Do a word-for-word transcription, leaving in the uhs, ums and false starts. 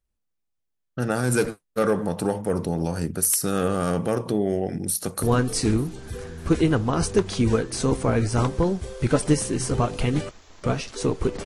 انا عايز اجرب مطروح برضو والله، بس آه، برضو مستقر. Want to put in a master keyword. So for example, because this is about Candy Crush, so put